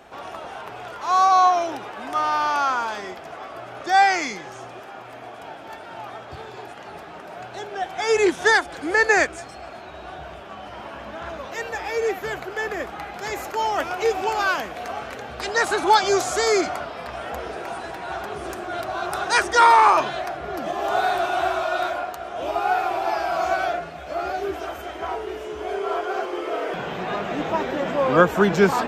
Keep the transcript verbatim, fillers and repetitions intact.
Oh my days! In the eighty-fifth minute! In the eighty-fifth minute, they scored, equalized. And this is what you see. Let's go! The referee just